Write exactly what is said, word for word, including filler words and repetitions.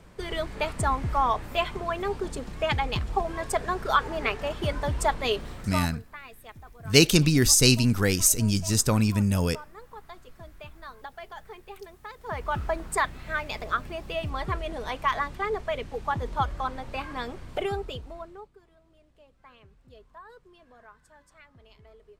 คือเรื่องแต่จองกอบแต่มวยนั่นคือจุดแต่ได้เนี่ยโฮมแล้วจัดนั่นคือออดมีไหนแกเฮียนตัวจัดเลย Man they can be your saving grace and you just don't even know itก่อนเป็นจัดให้เนี่ยต่างอักเตี้ยเมื่อทำเองถึงไอ้กะล้างคล้ายเราไปได้ปลูกก่อนถึงถอดก่อนในแต่หนังเรื่องตีบูนนู่คือเรื่องเมียนเกตแต้มใหญ่เติบเมียนบรอเช่าช่างมาเนี่ยในระเบียบ